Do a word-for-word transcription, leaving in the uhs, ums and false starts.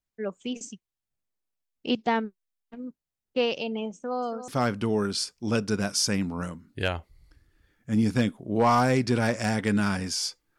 lo físico. Y también que en esos five doors led to that same room. Yeah. And you think, why did I agonize